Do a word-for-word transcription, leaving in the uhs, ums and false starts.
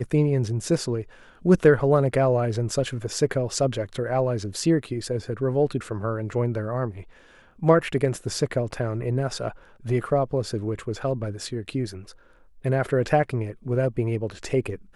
Athenians in Sicily, with their Hellenic allies and such of the Sicel subjects or allies of Syracuse as had revolted from her and joined their army, marched against the Sicel town Inessa, the acropolis of which was held by the Syracusans, and after attacking it, without being able to take it,